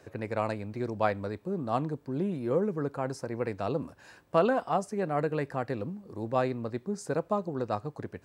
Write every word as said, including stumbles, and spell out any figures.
நிகரான இந்திய ரூபாயின் மதிப்பு நான்கு புள்ளி ஏழு விழுக்காடு சரிவடைந்தாலும் பல ஆசிய நாடுகளை காட்டிலும் ரூபாயின் மதிப்பு சிறப்பாக உள்ளதாக குறிப்பிட்டார்.